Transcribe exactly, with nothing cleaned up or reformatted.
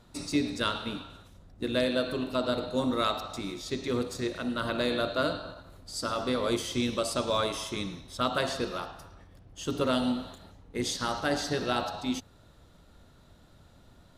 নিশ্চিত জানি যে লাইলাতুল কাদার কোন রাতটি, সেটি হচ্ছে আন্নাহা লাইলাতা সাবে ঐশিন বা সাবা ঐশিন, সাতাইশের রাত। সুতরাং এই সাতাইশের রাতটি